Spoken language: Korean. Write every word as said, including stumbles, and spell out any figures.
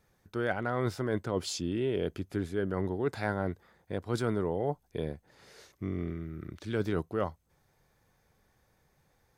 또 아나운서멘트 없이 비틀즈의 명곡을 다양한 버전으로 예, 음, 들려드렸고요.